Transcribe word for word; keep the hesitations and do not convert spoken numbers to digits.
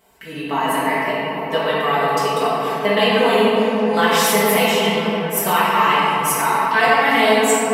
beauty buys, I reckon, that went viral on TikTok. The Maybelline Lash Sensation Sky High Mascara. I have my hands